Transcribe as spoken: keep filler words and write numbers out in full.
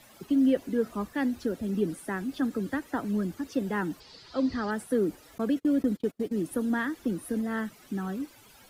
kinh nghiệm đưa khó khăn trở thành điểm sáng trong công tác tạo nguồn phát triển Đảng. Ông Thảo A Sử, Phó Bí thư Thường trực Huyện ủy Sông Mã, tỉnh Sơn La nói: